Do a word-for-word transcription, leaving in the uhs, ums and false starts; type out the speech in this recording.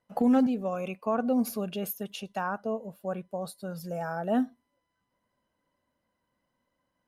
Qualcuno di voi ricorda un suo gesto eccitato o fuori posto o sleale?